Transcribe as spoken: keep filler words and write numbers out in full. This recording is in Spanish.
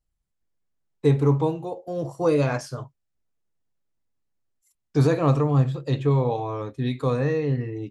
Te propongo un juegazo. Tú sabes que nosotros hemos hecho, hecho lo típico de